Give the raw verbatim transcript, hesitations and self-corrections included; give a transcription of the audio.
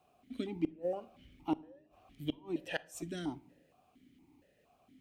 میکنی بیرون؟ آره وای ترسیدم.